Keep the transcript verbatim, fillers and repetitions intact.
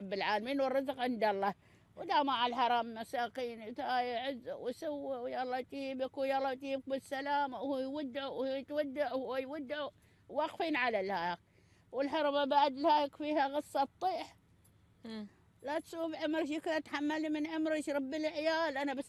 رب العالمين والرزق عند الله، ولا مع الحرام مساكين يعز وسوى ويلا يجيبك ويلا يجيبك بالسلامة، وهو يودع وهو يتودع وهو يودع واقفين على الهاك، والحرمة بعد الهاك فيها غصة تطيح. لا تسوي بعمرك كذا، تحملي من عمرك ربي العيال. أنا بس